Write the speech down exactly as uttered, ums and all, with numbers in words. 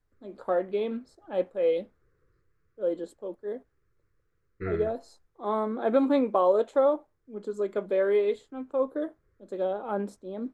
like card games. I play really just poker, mm. I guess. Um, I've been playing Balatro, which is like a variation of poker. It's like a, on Steam.